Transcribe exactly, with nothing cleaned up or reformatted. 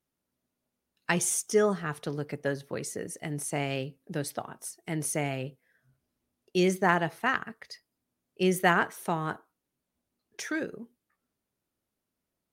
I still have to look at those voices and say those thoughts and say, is that a fact? Is that thought true?